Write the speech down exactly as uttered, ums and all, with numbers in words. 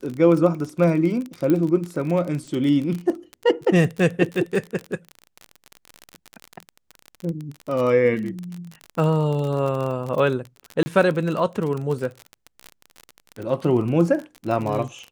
اتجوز واحده اسمها لين، خلفوا بنت سموها انسولين. اه يعني اه هقول لك الفرق بين القطر والموزه. القطر والموزه، لا ما مم. اعرفش.